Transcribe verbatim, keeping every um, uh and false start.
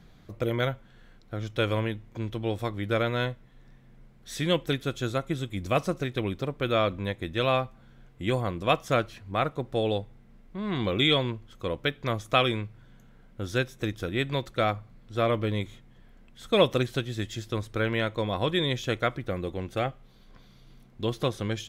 priemer. Takže to je veľmi, to bolo fakt vydarené. Sinop tridsaťšesť, Akizuki dvadsaťtri, to boli torpedá, nejaké delá. Johan dvadsať, Marco Polo, hmm, Lyon skoro pätnásť, Stalin, zet tridsaťjeden, zarobených skoro tristotisíc čistom s prémiakom a hodiny ešte aj kapitán dokonca. Dostal som ešte